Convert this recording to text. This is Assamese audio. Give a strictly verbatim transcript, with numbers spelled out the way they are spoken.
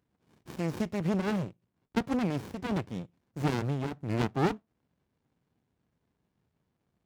চি চি টিভি নাই? আপুনি নিশ্চিত নেকি যে আমি ইয়াত নিৰাপদ?